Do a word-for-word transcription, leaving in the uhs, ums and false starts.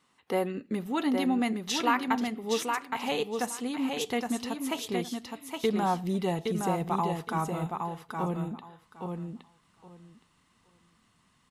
Denn mir wurde in Denn dem Moment schlagartig bewusst, hey, das Leben hey, stellt, das mir Leben tatsächlich stellt mir tatsächlich immer wieder dieselbe, immer wieder Aufgabe. dieselbe Aufgabe. Und, und, und